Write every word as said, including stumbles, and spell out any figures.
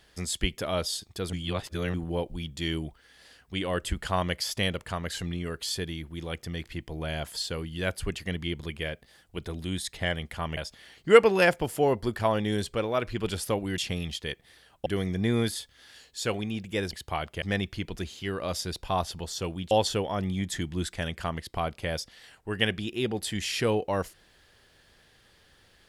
doesn't speak to us. It doesn't we like to learn what we do. We are two comics, stand-up comics from New York City. We like to make people laugh. So that's what you're going to be able to get with the Loose Cannon Comic. You were able to laugh before with Blue Collar News, but a lot of people just thought we were changed it. Doing the news. So we need to get this podcast, many people to hear us as possible. So we also on YouTube, Loose Cannon Comics Podcast, we're going to be able to show our